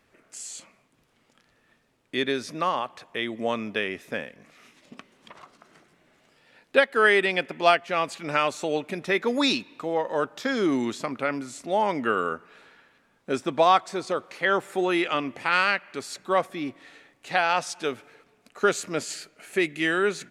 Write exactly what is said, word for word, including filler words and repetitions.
It is not a one-day thing. Decorating at the Black Johnston household can take a week or, or two, sometimes longer. As the boxes are carefully unpacked, a scruffy cast of Christmas figures